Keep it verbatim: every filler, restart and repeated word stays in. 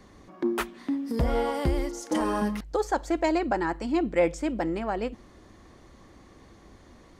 तो सबसे पहले बनाते हैं ब्रेड से बनने वाले